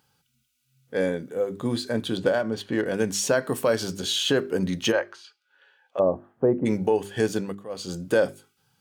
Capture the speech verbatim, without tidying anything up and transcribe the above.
And uh, Goose enters the atmosphere and then sacrifices the ship and ejects, uh, faking both his and Macross's death.